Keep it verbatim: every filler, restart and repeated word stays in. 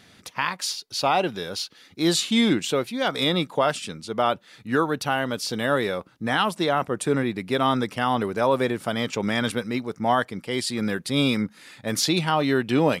tax side of this is huge. So if you have any questions about your retirement scenario, now's the opportunity to get on the calendar with Elevated Financial Management, meet with Mark and Casey and their team, and see how you're doing.